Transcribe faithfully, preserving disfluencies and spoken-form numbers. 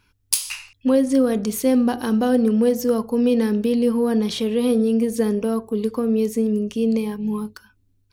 Mwezi wa Disemba ambao ni mwezi wa kumi na mbili huwa na sherehe nyingi za ndoa kuliko miezi mingine ya mwaka.